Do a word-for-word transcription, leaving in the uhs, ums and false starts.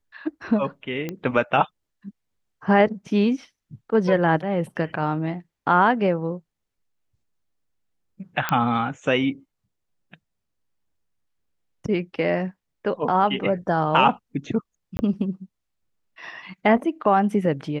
Okay, तो बता। हर चीज को जलाना है इसका काम है। आग है वो। हाँ सही। ठीक है, तो आप ओके, बताओ। आप पूछो। ऐसी कौन सी सब्जी है